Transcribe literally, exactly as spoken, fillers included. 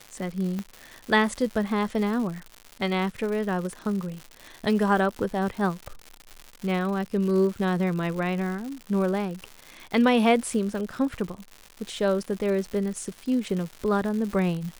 said he, lasted but half an hour, and after it I was hungry, and got up without help. Now I can move neither my right arm nor leg, and my head seems uncomfortable, which shows that there has been a suffusion of blood on the brain,